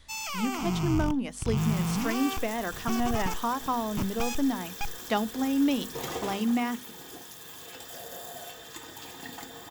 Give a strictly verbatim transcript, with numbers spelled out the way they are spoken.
You catch pneumonia sleeping in a strange bed or coming out of that hot hall in the middle of the night. Don't blame me. Blame Matthew.